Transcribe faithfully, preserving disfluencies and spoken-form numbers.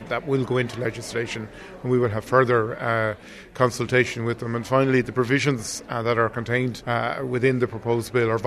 That will go into legislation, and we will have further uh, consultation with them. And finally, the provisions uh, that are contained uh, within the proposed bill are